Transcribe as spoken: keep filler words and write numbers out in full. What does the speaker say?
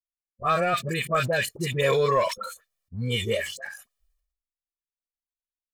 Пора преподать тебе урок, невежда.